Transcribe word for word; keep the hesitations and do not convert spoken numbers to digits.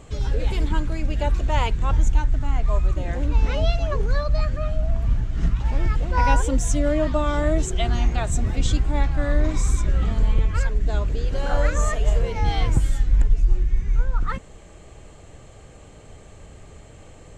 You're getting hungry? We got the bag. Papa's got the bag over there. I'm getting a little bit hungry. I got some cereal bars, and I've got some fishy crackers, and I have some Velveeta's. Oh, goodness.